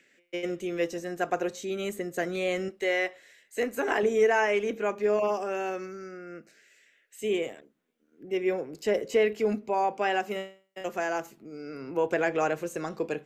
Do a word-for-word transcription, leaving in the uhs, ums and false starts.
venti invece senza patrocini, senza niente, senza una lira e lì proprio ehm, sì, devi un- ce- cerchi un po', poi alla fine lo fai alla fi- mm, boh, per la gloria, forse manco per